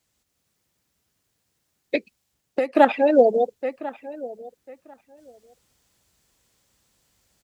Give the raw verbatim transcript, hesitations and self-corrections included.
فك فكرة حلوة برضه، فكرة حلوة برضه، فكرة حلوة برضه.